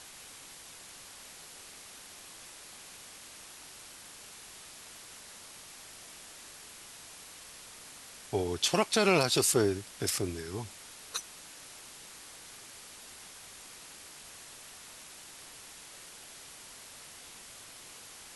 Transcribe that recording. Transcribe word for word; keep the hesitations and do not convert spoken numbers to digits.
어, 철학자를 하셨어야 했었네요.